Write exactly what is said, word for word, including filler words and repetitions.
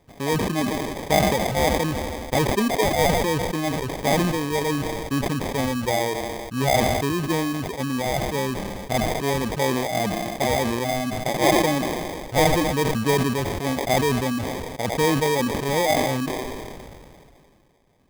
fortunate stuff that happened. I think that Astros fans are starting to really be concerned that you have three games and the Astros have scored a total of five runs. The offense hasn't looked good to this point other than Altuve and Correa.